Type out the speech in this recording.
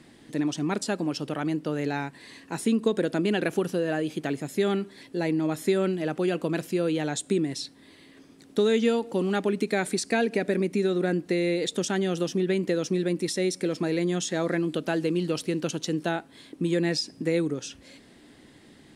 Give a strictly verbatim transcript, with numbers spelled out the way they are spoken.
tenemos en marcha, como el soterramiento de la A cinco, pero también el refuerzo de la digitalización, la innovación, el apoyo al comercio y a las pymes. Todo ello con una política fiscal que ha permitido durante estos años dos mil veinte a dos mil veintiséis que los madrileños se ahorren un total de mil doscientos ochenta millones de euros.